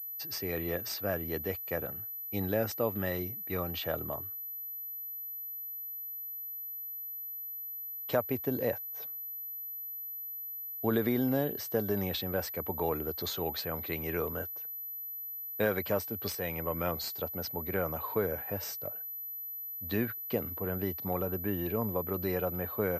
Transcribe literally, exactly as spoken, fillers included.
serie Sverigedeckaren, inläst av mig, Björn Kjellman. Kapitel ett. Olle Willner ställde ner sin väska på golvet och såg sig omkring i rummet. Överkastet på sängen var mönstrat med små gröna sjöhästar. Duken på den vitmålade byrån var broderad med sjö